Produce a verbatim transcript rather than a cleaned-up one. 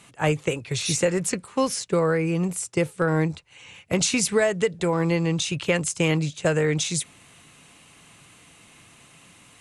I think, because she said it's a cool story and it's different. And she's read that Dornan and she can't stand each other, and she's